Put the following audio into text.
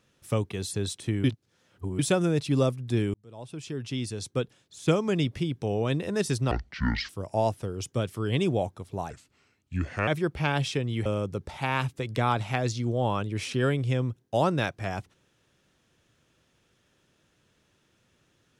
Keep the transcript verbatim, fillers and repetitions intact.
focus is to do something that you love to do, but also share Jesus. But so many people, and, and this is not just for authors, but for any walk of life, you have your passion, you have uh, the path that God has you on, you're sharing Him on that path.